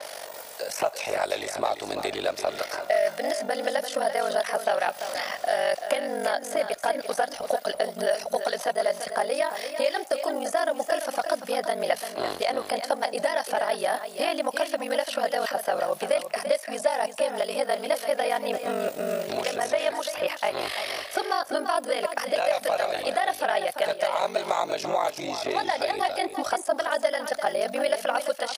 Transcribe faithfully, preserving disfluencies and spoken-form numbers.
سطحي على اللي سمعته من دليلة مصدق. بالنسبة لملف شهداء وجرحى الثورة، كان سابقا وزارة حقوق حقوق الإنسان الانتقالية هي لم تكن وزارة مكلفة فقط بهذا الملف، لأنه كانت فما إدارة فرعية هي اللي مكلفة بملف شهداء وجرحى الثورة، وبذلك أحداث وزارة كاملة لهذا الملف هذا يعني هذا مش صحيح. ثم من بعد ذلك أحداث إدارة فرعية كانت تتعامل مع مجموعة لجان، والله لأنها كانت مختصة بالعدالة الانتقالية بملف العفو التشريعي.